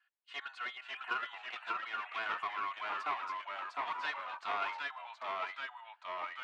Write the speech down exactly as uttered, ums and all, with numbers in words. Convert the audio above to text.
Humans are invulnerable in that we are aware of our own mortality. One day we will die, one day we will die, one day we will die.